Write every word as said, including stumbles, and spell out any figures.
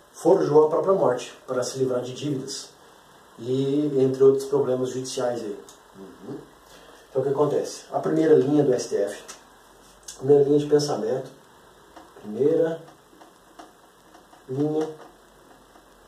forjou a própria morte para se livrar de dívidas e entre outros problemas judiciais aí. Uhum. Então o que acontece? A primeira linha do S T F, a primeira linha de pensamento, primeira linha